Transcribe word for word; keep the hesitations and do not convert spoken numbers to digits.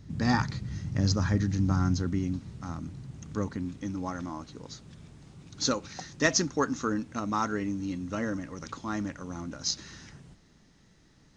back as the hydrogen bonds are being um, broken in the water molecules. So that's important for uh, moderating the environment or the climate around us.